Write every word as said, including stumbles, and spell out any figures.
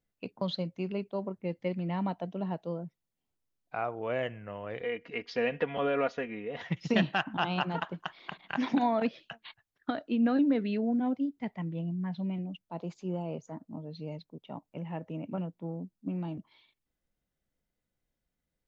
que consentirla y todo porque terminaba matándolas a todas. Ah, bueno, e- e- excelente modelo a seguir, ¿eh? Sí, imagínate. No, y, y no, y me vi una ahorita también más o menos parecida a esa, no sé si has escuchado, El jardín, bueno, tú me imagino,